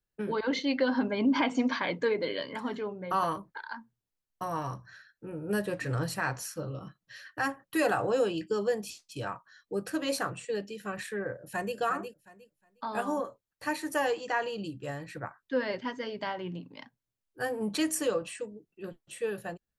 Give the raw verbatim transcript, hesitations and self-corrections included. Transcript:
我嗯，又是一个很没耐心排队的人，然后就没办哦法。哦，嗯，那就只能下次了。哎，对了，我有一个问题啊，我特别想去的地方是梵蒂冈，然哦，后它是在意大利里边，是吧？对，他在意大利里面。那你这次有去有去梵蒂？